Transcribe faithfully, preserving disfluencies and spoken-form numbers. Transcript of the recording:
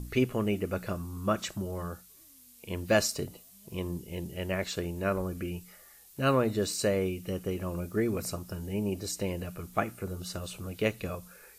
people need to become much more invested in, in, in actually not only be, not only just say that they don't agree with something, they need to stand up and fight for themselves from the get-go.